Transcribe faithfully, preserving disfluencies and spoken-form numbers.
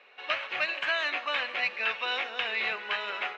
purple जान बांधे गवायमा